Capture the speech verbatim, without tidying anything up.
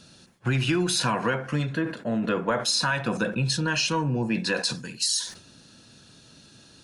Reviews are reprinted on the website of the International Movie Database.